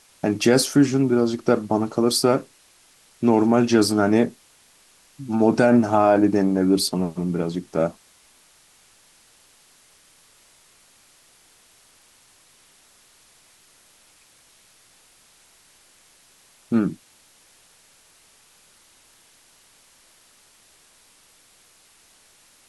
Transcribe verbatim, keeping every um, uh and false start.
Hani Jazz Fusion birazcık da bana kalırsa normal cazın hani modern hali denilebilir sanırım birazcık daha. Hı.